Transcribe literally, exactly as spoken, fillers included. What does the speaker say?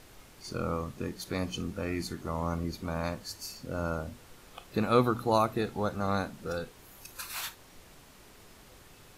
So the expansion bays are gone. He's maxed. Uh, can overclock it, whatnot, but